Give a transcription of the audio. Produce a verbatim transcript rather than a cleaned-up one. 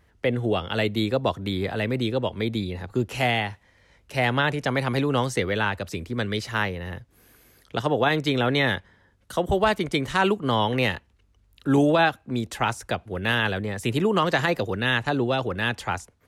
เป็นห่วงอะไรดีก็บอกดีอะไรไม่ดีก็บอกไม่ดีนะครับคือแคร์แคร์มากที่จะไม่ทำให้ลูกน้องเสียเวลากับสิ่งที่มันไม่ใช่นะฮะแล้วเขาบอกว่าจริงๆแล้วเนี่ยเขาพบว่าจริงๆถ้าลูกน้องเนี่ยรู้ว่ามี trust กับหัวหน้าแล้วเนี่ยสิ่งที่ลูกน้องจะให้กับหัวหน้าถ้ารู้ว่าหัวหน้า trust